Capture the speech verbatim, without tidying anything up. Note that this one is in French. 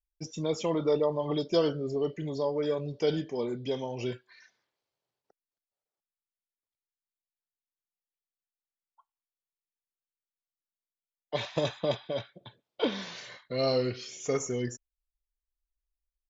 destination au lieu d'aller en Angleterre, ils nous auraient pu nous envoyer en Italie pour aller bien manger. Ah oui, ça c'est vrai que